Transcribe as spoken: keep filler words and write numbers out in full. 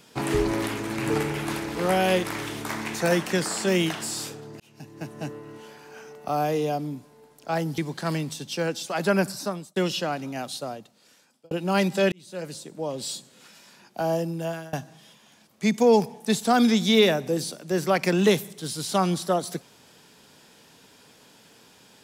Great. Take a seat. I, um, I people come into church. I don't know if the sun's still shining outside, but at nine thirty service it was. And uh, people, this time of the year, there's, there's like a lift as the sun starts to